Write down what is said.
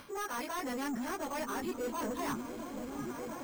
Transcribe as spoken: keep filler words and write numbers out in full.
ના કાર્યકાળ દરમિયાન ઘણા પ્રબળ આર્થિક ફેરફારો થયા.